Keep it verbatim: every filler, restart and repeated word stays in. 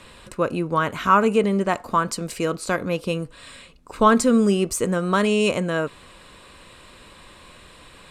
what you want, how to get into that quantum field, start making quantum leaps in the money and the